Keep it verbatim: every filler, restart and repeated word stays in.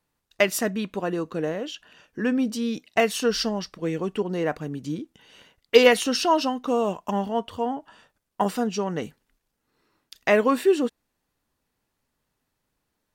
elle s'habille pour aller au collège. Le midi, elle se change pour y retourner l'après-midi. Et elle se change encore en rentrant en fin de journée. Elle refuse aussi